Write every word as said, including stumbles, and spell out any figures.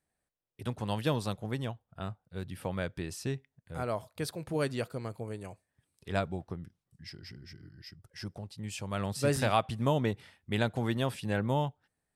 Et donc, on en vient aux inconvénients hein, euh, du format A P S C. Euh, Alors, qu'est-ce qu'on pourrait dire comme inconvénient ? Et là, bon, comme je, je, je, je, je continue sur ma lancée Vas-y. très rapidement, mais, mais l'inconvénient, finalement,